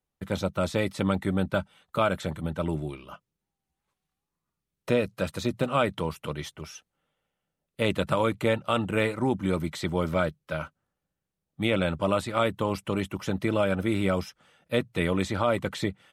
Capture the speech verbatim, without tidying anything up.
tuhatyhdeksänsataaseitsemänkymmentä–kahdeksankymmentäluvuilla. Tee tästä sitten aitoustodistus. Ei tätä oikein Andrei Rubljoviksi voi väittää. Mieleen palasi aitoustodistuksen tilaajan vihjaus, ettei olisi haitaksi,